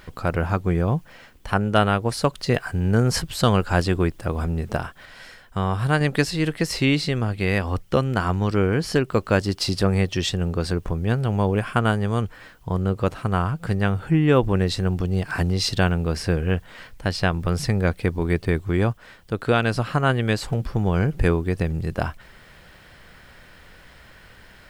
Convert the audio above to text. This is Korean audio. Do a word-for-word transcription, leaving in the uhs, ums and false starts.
역할을 하고요. 단단하고 썩지 않는 습성을 가지고 있다고 합니다. 어, 하나님께서 이렇게 세심하게 어떤 나무를 쓸 것까지 지정해 주시는 것을 보면 정말 우리 하나님은 어느 것 하나 그냥 흘려보내시는 분이 아니시라는 것을 다시 한번 생각해 보게 되고요. 또 그 안에서 하나님의 성품을 배우게 됩니다.